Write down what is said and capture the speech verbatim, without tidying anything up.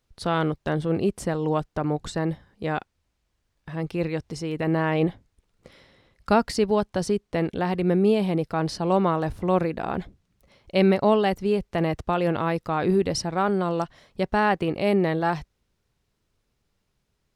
saanut tämän sun itseluottamuksen ja hän kirjoitti siitä näin. Kaksi vuotta sitten lähdimme mieheni kanssa lomalle Floridaan. Emme olleet viettäneet paljon aikaa yhdessä rannalla ja päätin ennen lähteä